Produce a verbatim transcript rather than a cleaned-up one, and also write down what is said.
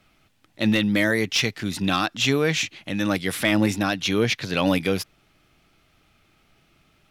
and then marry a chick who's not Jewish, and then like your family's not Jewish because it only goes.